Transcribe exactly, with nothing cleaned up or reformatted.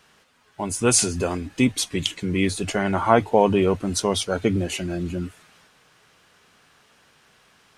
Once this is done, DeepSpeech can be used to train a high-quality open-source recognition engine.